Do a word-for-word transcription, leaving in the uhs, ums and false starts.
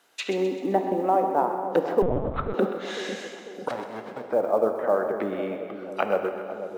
She nothing like that at all. I would put that other card to be another